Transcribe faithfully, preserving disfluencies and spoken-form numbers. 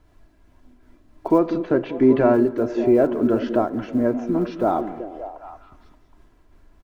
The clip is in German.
Kurze Zeit später litt das Pferd unter starken Schmerzen und starb.